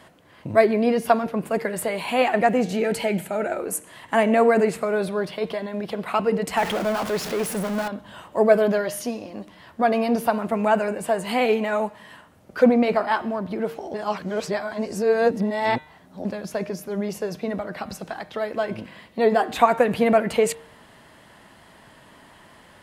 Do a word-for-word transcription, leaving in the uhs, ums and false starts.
right? You needed someone from Flickr to say, hey, I've got these geotagged photos, and I know where these photos were taken, and we can probably detect whether or not there's faces in them or whether they're a scene. Running into someone from Weather that says, hey, you know, could we make our app more beautiful? It's like it's the Reese's peanut butter cups effect, right? Like, you know, that chocolate and peanut butter taste.